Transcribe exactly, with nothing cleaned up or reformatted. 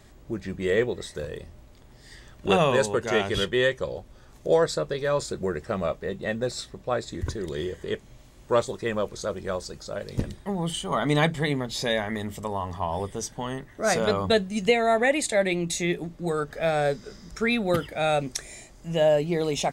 would you be able to stay with oh, this particular gosh. vehicle, or something else that were to come up? And, and this applies to you too, Lee. If, if Russell came up with something else exciting. And oh, well, sure. I mean, I'd pretty much say I'm in for the long haul at this point. Right, so. but, but they're already starting to work, uh, pre-work um, the yearly Shaka